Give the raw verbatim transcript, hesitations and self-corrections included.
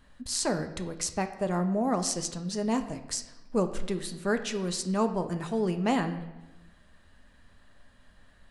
Absurd to expect that our moral systems and ethics will produce virtuous, noble, and holy men.